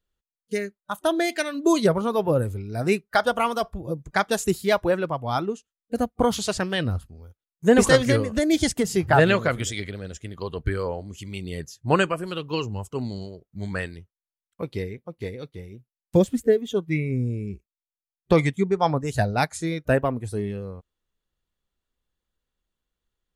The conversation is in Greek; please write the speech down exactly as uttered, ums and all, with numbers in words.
Και αυτά με έκαναν μπούγια, πώς να το πω, ρε φίλε. Δηλαδή, κάποια πράγματα, που, κάποια στοιχεία που έβλεπα από άλλους, δεν τα πρόσθεσα σε μένα, ας πούμε. Δεν, Πιστεύεις, κάποιο... δεν, δεν είχες κι εσύ κάποιο. Δεν έχω κάποιο συγκεκριμένο σκηνικό το οποίο μου έχει μείνει έτσι. Μόνο επαφή με τον κόσμο, αυτό μου, μου μένει. Οκ, οκ, οκ. Πώς πιστεύεις ότι το YouTube είπαμε ότι έχει αλλάξει, τα είπαμε και στο.